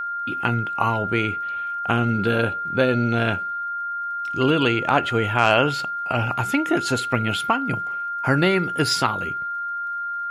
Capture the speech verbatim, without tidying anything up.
and Albie, and uh, then uh, Lily actually has, uh, I think it's a Springer Spaniel. Her name is Sally.